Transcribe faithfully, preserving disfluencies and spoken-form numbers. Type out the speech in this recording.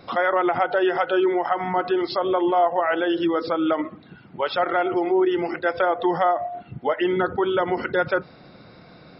خير الهدي هدي محمد صلى الله عليه وسلم وشر الأمور محدثاتها وإن كل محدثة